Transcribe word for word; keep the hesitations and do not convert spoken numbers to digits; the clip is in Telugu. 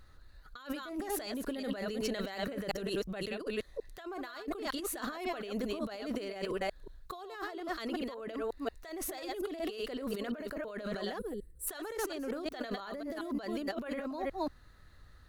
ఆ విధంగా సైనికులను బంధించిన వ్యాఘ్రదత్తుడి భటులు తమ నాయకుడికి సహాయపడేందుకు బయలుదేరారు. కోలాహలం అణిగిపోవడం, తన సైనికుల కేకలు వినబడకపోవడం వల్ల సమరసేనుడు తన వారందరూ బంధింపబడడము